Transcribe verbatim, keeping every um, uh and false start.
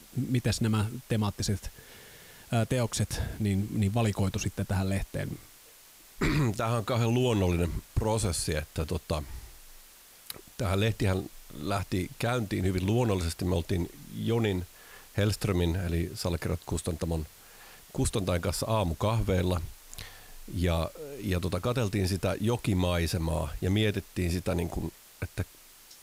mites nämä temaattiset ää, teokset niin, niin valikoitu sitten tähän lehteen? Tämähän on kauhean luonnollinen prosessi, että tota, tähän lehtihän lähti käyntiin hyvin luonnollisesti. Me oltiin Jonin Hellströmin eli Salekirjat kustantamon kustantajan kanssa aamukahveilla ja, ja tota, katseltiin sitä jokimaisemaa ja mietittiin sitä, niin kuin, että